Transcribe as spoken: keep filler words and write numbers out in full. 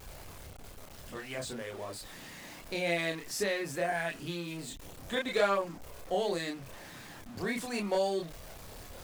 or yesterday it was, and says that he's good to go, all in. Briefly mulled